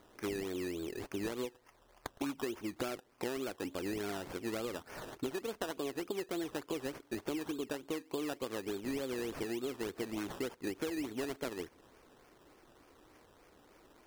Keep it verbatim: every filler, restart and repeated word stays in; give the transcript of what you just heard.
que estudiarlo y consultar con la compañía aseguradora. Nosotros, para conocer cómo están estas cosas, estamos en contacto con la Correduría de Seguros de Félix Sestre. Félix, buenas tardes.